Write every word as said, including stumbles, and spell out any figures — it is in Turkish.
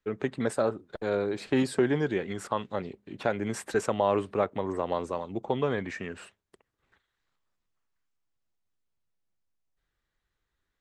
Peki mesela e, şey söylenir ya, insan hani kendini strese maruz bırakmalı zaman zaman. Bu konuda ne düşünüyorsun?